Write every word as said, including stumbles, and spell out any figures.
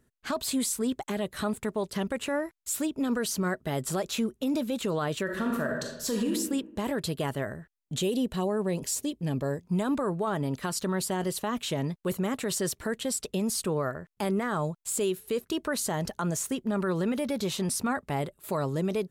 Helps you sleep at a comfortable temperature? Sleep Number Smart Beds let you individualize your comfort so you sleep better together. J D Power ranks Sleep Number number one in customer satisfaction with mattresses purchased in-store. And now, save fifty percent on the Sleep Number Limited Edition Smart Bed for a limited